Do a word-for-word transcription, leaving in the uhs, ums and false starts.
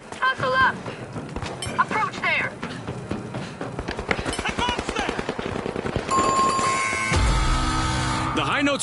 Buckle up. Approach there. Advance there. The high notes